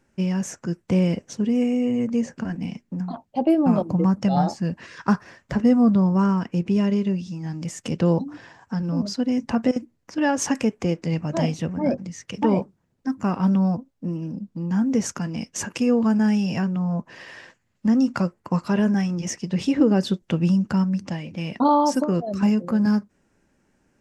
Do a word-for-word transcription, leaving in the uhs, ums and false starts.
出やすくて、それですかね。なんあ、食べ物ですか困ってまか？す。あ、食べ物はエビアレルギーなんですけど、あの、うん。それ食べ、それは避けてればはい、大丈夫はい、なんですけはい。ど、なんかあの、うん、なんですかね、避けようがない、あの、何かわからないんですけど、皮膚がちょっと敏感みたいで、ああ、すぐそうなんですね。痒くなっ